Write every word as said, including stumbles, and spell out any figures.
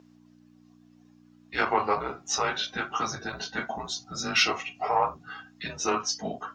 Er war lange Zeit der Präsident der Kunstgesellschaft Pan in Salzburg.